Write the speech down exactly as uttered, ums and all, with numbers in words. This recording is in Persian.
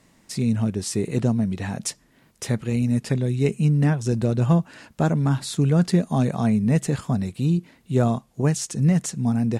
این حادثه ادامه می‌دهد. طبق این اطلاعیه این نقض داده ها بر محصولات آی آی نت خانگی یا وست نت مانند